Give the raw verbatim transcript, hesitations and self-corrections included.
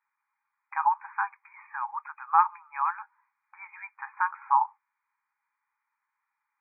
quarante-cinq BIS route de Marmignolles, dix-huit cinq cents.